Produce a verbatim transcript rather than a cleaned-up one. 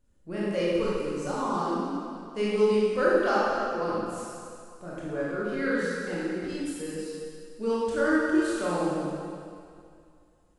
When they put these on, they will be burnt up at once, but whoever hears and repeats this will turn to stone.